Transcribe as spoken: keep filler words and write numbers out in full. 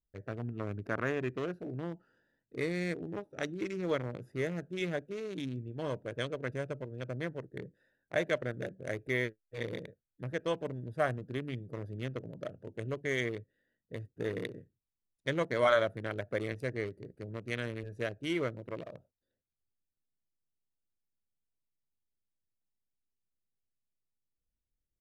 Está como lo de mi carrera y todo eso, uno, eh, uno allí dije, bueno, si es aquí, es aquí y ni modo, pues tengo que aprovechar esta oportunidad también porque hay que aprender, pues, hay que, eh, más que todo por, ¿sabes? Nutrir mi conocimiento como tal, porque es lo que, este, es lo que vale al final, la experiencia que, que, que uno tiene, sea aquí o en otro lado.